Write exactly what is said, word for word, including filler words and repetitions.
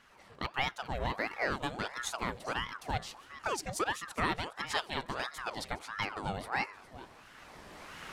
I randomly rendered here the link to our Twitter and Twitch. Please consider subscribing and check out the links in the description there below as well.